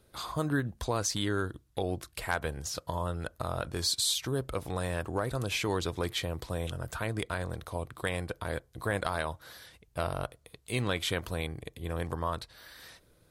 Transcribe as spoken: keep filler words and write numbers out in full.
hundred plus year old cabins on uh, this strip of land right on the shores of Lake Champlain on a tiny island called Grand I- Grand Isle uh, in Lake Champlain, you know, in Vermont.